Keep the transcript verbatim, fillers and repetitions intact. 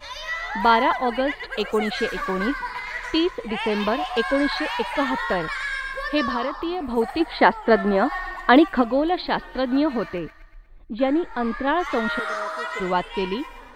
बारा ऑगस्ट एकोणीसशे एकोणीस, तीस डिसेंबर एकोणीसशे एकाहत्तर हे भारतीय भौतिकशास्त्रज्ञ आणि खगोलशास्त्रज्ञ होते, ज्यांनी अंतराळ संशोधनाची सुरुवात केली